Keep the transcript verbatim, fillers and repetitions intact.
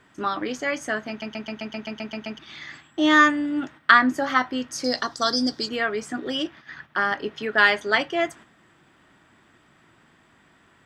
small research. So thank, thank, thank, thank, thank, thank, thank, thank. And I'm so happy to uploading the video recently. Uh, if you guys like it,